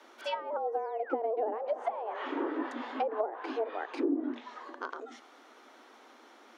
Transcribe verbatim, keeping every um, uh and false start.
The eye holes are already cut into it. I'm just saying. It'd work. It'd work. Um...